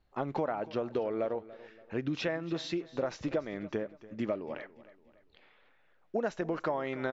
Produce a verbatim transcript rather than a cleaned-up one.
ancoraggio al dollaro, riducendosi drasticamente di valore. Una stablecoin